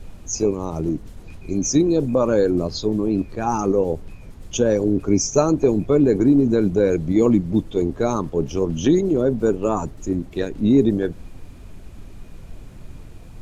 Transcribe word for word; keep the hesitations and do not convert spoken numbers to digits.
Insigne e Barella sono in calo, c'è un Cristante e un Pellegrini del derby, io li butto in campo, Jorginho e Verratti, che ieri mi è